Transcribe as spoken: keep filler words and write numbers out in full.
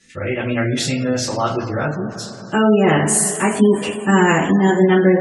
right? I mean, are you seeing this a lot with your athletes? Oh, yes. I think, uh, you know, the number